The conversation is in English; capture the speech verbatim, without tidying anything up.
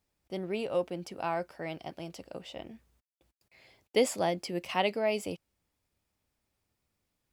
then reopened to our current Atlantic Ocean. This led to a categorization